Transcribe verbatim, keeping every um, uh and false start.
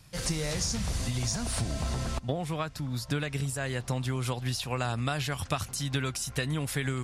R T S, les infos. Bonjour à tous. De la grisaille attendue aujourd'hui sur la majeure partie de l'Occitanie. On fait le